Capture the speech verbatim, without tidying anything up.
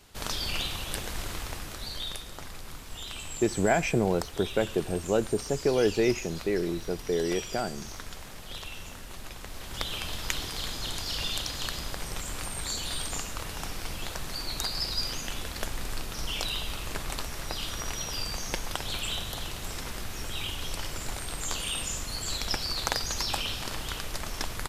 This rationalist perspective has led to secularization theories of various kinds.